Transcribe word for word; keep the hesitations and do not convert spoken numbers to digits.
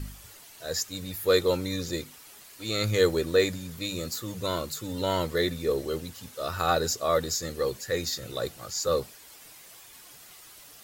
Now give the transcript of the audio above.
That's Stevie Fuego Music. We in here with Lady V and Too Gone Too Long Radio, where we keep the hottest artists in rotation, like myself.